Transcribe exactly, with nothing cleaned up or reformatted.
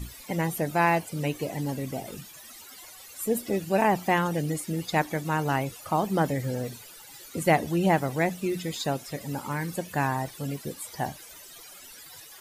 and I survived to make it another day. Sisters, what I have found in this new chapter of my life, called motherhood, is that we have a refuge or shelter in the arms of God when it gets tough.